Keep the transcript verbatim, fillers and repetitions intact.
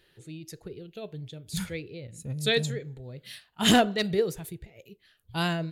for you to quit your job and jump straight in. so, so it's written, boy. Um, then bills have to pay. Um,